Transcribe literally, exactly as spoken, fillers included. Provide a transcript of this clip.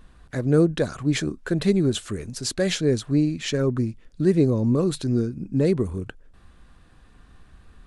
I have no doubt we shall continue as friends, especially as we shall be living almost in the neighborhood.